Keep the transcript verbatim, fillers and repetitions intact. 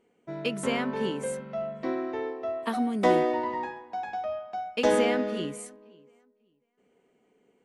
Exam piece. Harmonie. Exam piece.